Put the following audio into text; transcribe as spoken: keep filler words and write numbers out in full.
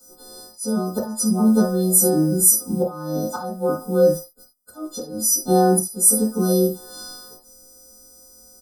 So that's one of the reasons why I work with coaches, and specifically